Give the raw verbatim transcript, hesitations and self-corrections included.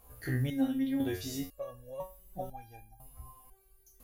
culmine à un million de visites par mois en moyenne.